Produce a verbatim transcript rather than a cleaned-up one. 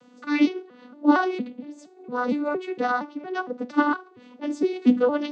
I want to do is while you wrote your document up at the top and see if you go in